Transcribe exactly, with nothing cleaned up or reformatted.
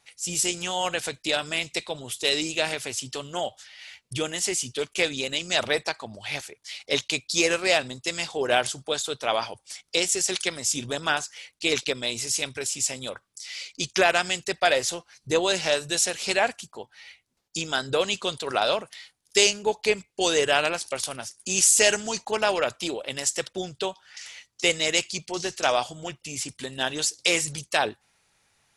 Sí, señor, efectivamente, como usted diga, jefecito, no. Yo necesito el que viene y me reta como jefe, el que quiere realmente mejorar su puesto de trabajo. Ese es el que me sirve más que el que me dice siempre sí, señor. Y claramente para eso debo dejar de ser jerárquico y mandón y controlador. Tengo que empoderar a las personas y ser muy colaborativo. En este punto, tener equipos de trabajo multidisciplinarios es vital.